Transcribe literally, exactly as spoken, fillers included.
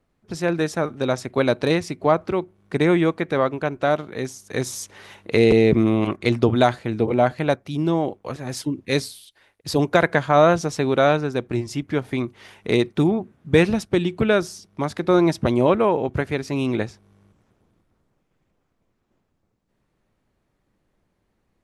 especial de esa, de la secuela tres y cuatro creo yo que te va a encantar, es, es em, el doblaje. El doblaje latino, o sea, es un, es, son carcajadas aseguradas desde principio a fin. Eh, ¿tú ves las películas más que todo en español o, o prefieres en inglés?